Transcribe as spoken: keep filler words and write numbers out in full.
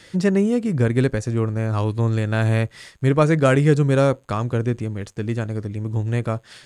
Tension नहीं है कि घर के लिए पैसे जोड़ने हैं, हाउस लोन लेना है। मेरे पास एक गाड़ी है जो मेरा काम कर देती है, मेट्स दिल्ली जाने का, दिल्ली में घूमने का।